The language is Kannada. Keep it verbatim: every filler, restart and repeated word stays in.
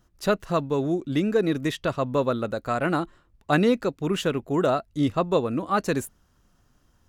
ಛತ್ ಹಬ್ಬವು ಲಿಂಗ ನಿರ್ದಿಷ್ಟ ಹಬ್ಬವಲ್ಲದ ಕಾರಣ ಅನೇಕ ಪುರುಷರು ಕೂಡ ಈ ಹಬ್ಬವನ್ನು ಆಚರಿಸುತ್ತಾರೆ.